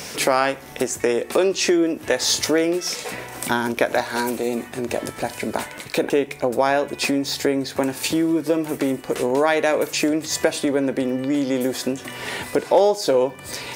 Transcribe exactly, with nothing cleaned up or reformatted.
try is they untune their strings and get their hand in and get the plectrum back. It can take a while to tune strings when a few of them have been put right out of tune, especially when they've been really loosened. But also,